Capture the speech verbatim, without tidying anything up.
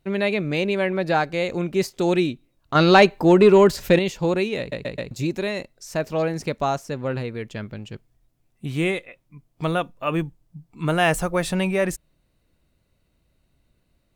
के main event में जाके उनकी story unlike Cody Rhodes finish हो रही है, जीत रहे हैं सेथ रॉलिंस के पास से वर्ल्ड हेवीवेट चैंपियनशिप। ये मतलब अभी मतलब ऐसा क्वेश्चन है कि यार